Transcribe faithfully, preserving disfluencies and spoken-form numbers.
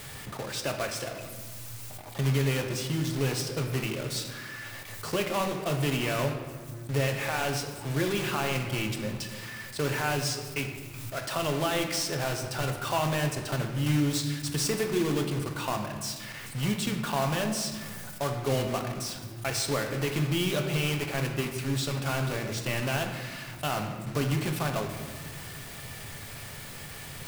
of course, step by step. And again, they have this huge list of videos. Click on a video that has really high engagement. So it has a, a ton of likes, it has a ton of comments, a ton of views. Specifically, we're looking for comments. YouTube comments are gold mines, I swear. They can be a pain to kind of dig through sometimes, I understand that. Um, but you can find a